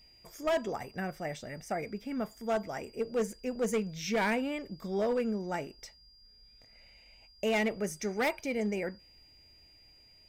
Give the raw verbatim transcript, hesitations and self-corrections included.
floodlight, not a flashlight, I'm sorry. It became a floodlight. It was, it was a giant glowing light. And it was directed in there.